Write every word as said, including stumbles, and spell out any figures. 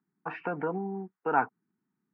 Başladım, bırak.